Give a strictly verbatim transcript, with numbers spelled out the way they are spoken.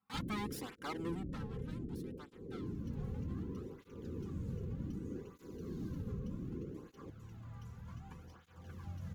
आता एक सरकारनेही power line बसवता